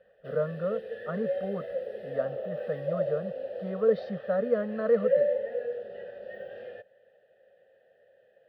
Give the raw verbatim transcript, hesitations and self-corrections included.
रंग आणि पोत यांचे संयोजन केवळ शिसारी आणणारे होते.